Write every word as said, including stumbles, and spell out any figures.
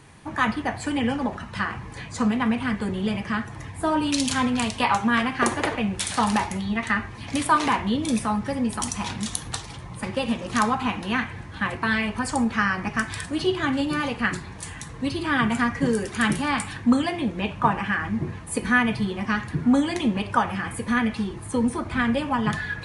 ต้องการที่แบบช่วยในเรื่องระบบขับถ่ายชมแนะนำให้ทานตัวนี้เลยนะคะโซลินทานยังไงแกะออกมานะคะก็จะเป็นซองแบบนี้นะคะในซองแบบนี้หนึ่งซองก็จะมีสองแผงสังเกตเห็นไหมคะว่าแผงนี้หายไปเพราะชมทานนะคะวิธีทานง่ายๆเลยค่ะวิธีทานนะคะคือทานแค่มื้อละหนึ่งเม็ดก่อนอาหารสิบห้านาทีนะคะมื้อละหนึ่งเม็ดก่อนอาหารสิบห้านาทีสูงสุดทานได้วันละ